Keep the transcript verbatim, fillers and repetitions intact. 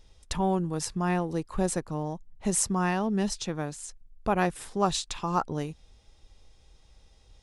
tone was mildly quizzical, his smile mischievous, but I flushed hotly.